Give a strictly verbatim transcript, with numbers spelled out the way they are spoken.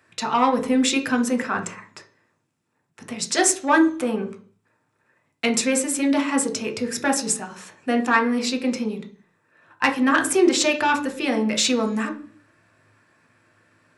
to all with whom she comes in contact. But there's just one thing. And Teresa seemed to hesitate to express herself. Then finally she continued, I cannot seem to shake off the feeling that she will not